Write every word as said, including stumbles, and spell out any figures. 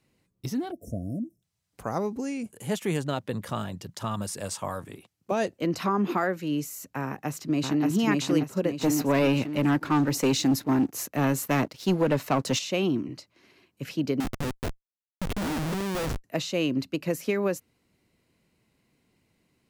Isn't that a crime? Probably. History has not been kind to Thomas S. Harvey. But in Tom Harvey's uh, estimation, uh, and he actually put it this way in our conversations once, as that he would have felt ashamed if he didn't. Ashamed, because here was